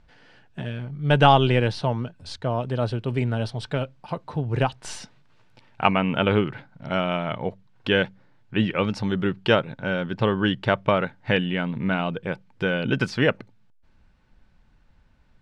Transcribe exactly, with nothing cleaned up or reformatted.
eh, medaljer som ska delas ut och vinnare som ska ha korats. Ja, men eller hur. Uh, och uh, vi gör väl som vi brukar. Uh, vi tar och recappar helgen med ett uh, litet svep.